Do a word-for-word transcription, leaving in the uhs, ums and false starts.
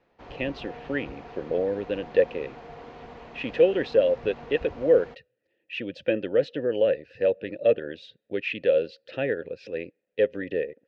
cancer-free for more than a decade. She told herself that if it worked, she would spend the rest of her life helping others, which she does tirelessly every day.